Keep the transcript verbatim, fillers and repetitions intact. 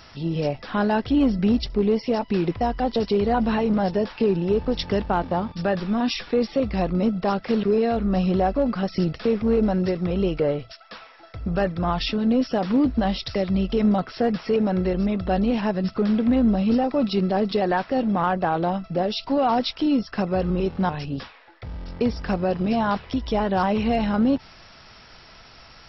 ही है। हालांकि इस बीच पुलिस या पीड़िता का चचेरा भाई मदद के लिए कुछ कर पाता, बदमाश फिर से घर में दाखिल हुए और महिला को घसीटते हुए मंदिर में ले गए। बदमाशों ने सबूत नष्ट करने के मकसद से मंदिर में बने हवन कुंड में महिला को जिंदा जलाकर मार डाला। दर्शकों, आज की इस खबर में इतना ही। इस खबर में आपकी क्या राय है, हमें